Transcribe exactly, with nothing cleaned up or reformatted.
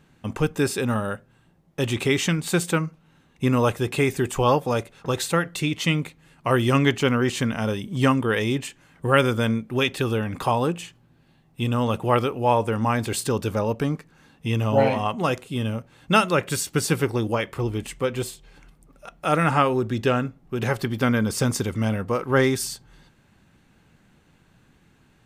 and put this in our education system, you know, like the K through twelve, like like start teaching our younger generation at a younger age rather than wait till they're in college, you know, like while, the, while their minds are still developing, you know, right. um, like, you know, not like just specifically white privilege, but just, I don't know how it would be done. It would have to be done in a sensitive manner, but race,